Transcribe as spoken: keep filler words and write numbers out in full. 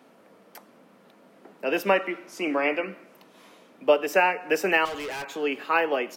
Now this might be, seem random, but this, act, this analogy actually highlights